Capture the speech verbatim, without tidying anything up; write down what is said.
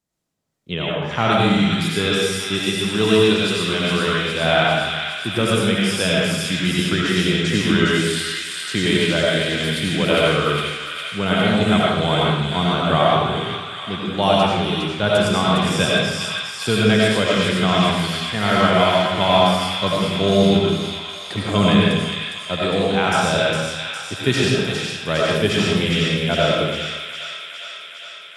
you know, how do you use this? It, it's really just remembering that it doesn't make sense to be depreciating two roofs, two H V A C units, two whatever, when I only have one on my property. Like, logically, that does not make sense. So the next question becomes, can I write off the cost of the old component of the old assets efficiently, right? Efficiently meaning at a